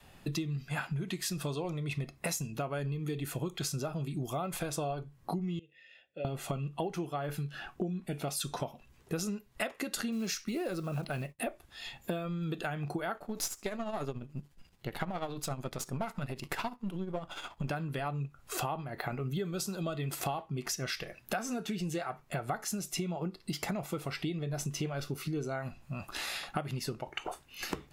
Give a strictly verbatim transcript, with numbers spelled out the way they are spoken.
mit dem ja, nötigsten versorgen, nämlich mit Essen. Dabei nehmen wir die verrücktesten Sachen wie Uranfässer, Gummi äh, von Autoreifen, um etwas zu kochen. Das ist ein App-getriebenes Spiel, also man hat eine App ähm, mit einem Q R-Code-Scanner, also mit der Kamera sozusagen wird das gemacht, man hält die Karten drüber und dann werden Farben erkannt und wir müssen immer den Farbmix erstellen. Das ist natürlich ein sehr erwachsenes Thema und ich kann auch voll verstehen, wenn das ein Thema ist, wo viele sagen, hm, habe ich nicht so Bock drauf.